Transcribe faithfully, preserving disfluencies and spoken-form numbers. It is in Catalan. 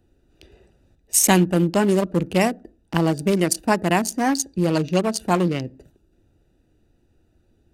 Sant Antoni del porquet, a les velles fa carasses i a les joves fa l'ullet.